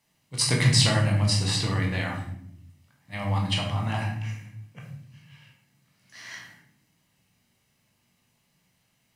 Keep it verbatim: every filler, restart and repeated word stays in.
What's the concern and what's the story there? Anyone want to jump on that?